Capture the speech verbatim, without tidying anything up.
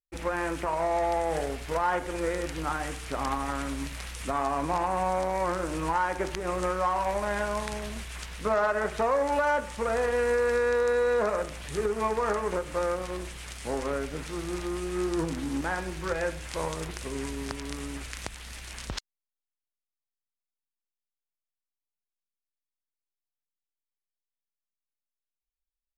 went off like a midnight charm, the morn like a funeral knell, but her soul had fled to a world above, for the room and bread for the food.